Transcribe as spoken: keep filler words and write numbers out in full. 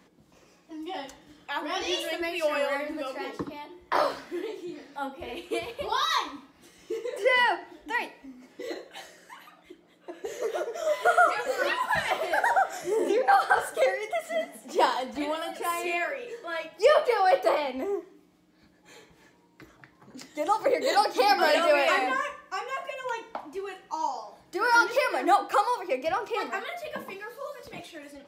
Okay. After ready? You drink the oil, sure you go trash can. Oh. Okay. One, two, three. Do you know how scary this is? Yeah. Do you want to try scary. It? Like you do it then. Get over here. Get on camera and do it. I'm not. I'm not gonna like do it all. Do it on camera. No, come over here. Get on camera. Like, I'm gonna take a fingerful of it to make sure it isn't